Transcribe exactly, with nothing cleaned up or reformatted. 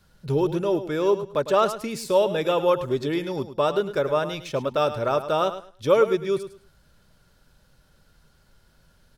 ધોધનો ઉપયોગ પચાસથી સો મેગાવોટ વીજળીનું ઉત્પાદન કરવાની ક્ષમતા ધરાવતા જળવિદ્યુત